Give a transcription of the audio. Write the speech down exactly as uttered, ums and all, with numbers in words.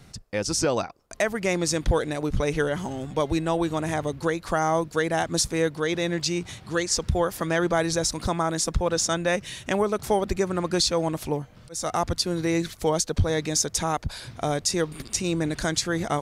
as a sellout. Every game is important that we play here at home, but we know we're going to have a great crowd, great atmosphere, great energy, great support from everybody that's going to come out and support us Sunday, and we'll look forward to giving them a good show on the floor. It's an opportunity for us to play against a top uh, tier team in the country. Uh,